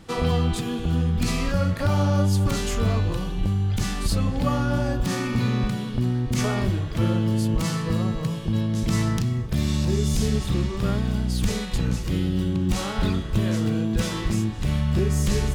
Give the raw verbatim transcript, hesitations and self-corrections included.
I want to be a cause for trouble, so why do you try to burst my bubble? This is the last winter in my paradise. This is